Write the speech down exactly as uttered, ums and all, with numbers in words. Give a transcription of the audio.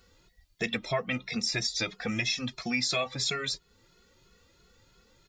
The department consists of commissioned police officers